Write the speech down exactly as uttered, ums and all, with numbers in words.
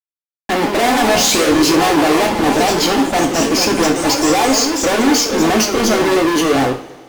En plena versió original del llargmetratge, on participen festivals, premis i mostres audiovisuals.